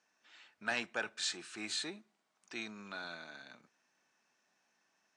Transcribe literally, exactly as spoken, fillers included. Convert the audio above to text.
να υπερψηφίσει την